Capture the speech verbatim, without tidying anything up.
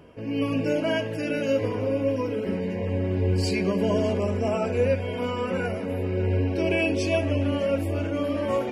Non ti mettere paura, si va a parlare male, tu non c'è